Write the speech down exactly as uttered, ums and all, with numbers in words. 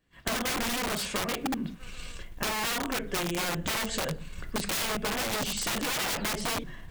And the mother was frightened. And Margaret, the uh, daughter, was going by and she said, "Look, Lizzie,